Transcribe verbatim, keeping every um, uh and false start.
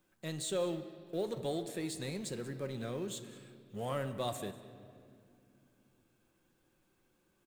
And so all the bold-faced names that everybody knows, Warren Buffett,